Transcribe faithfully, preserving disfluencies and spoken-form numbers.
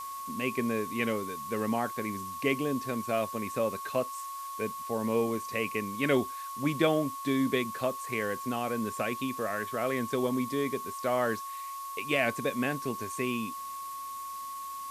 making the, you know, the, the remark that he was giggling to himself when he saw the cuts that Fourmaux was taking. You know, we don't do big cuts here. It's not in the psyche for Irish Rally. And so when we do get the stars, yeah, it's a bit mental to see